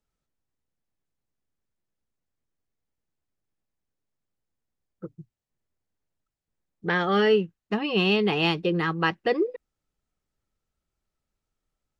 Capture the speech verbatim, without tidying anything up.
Bà ơi, nói nghe nè, chừng nào bà tính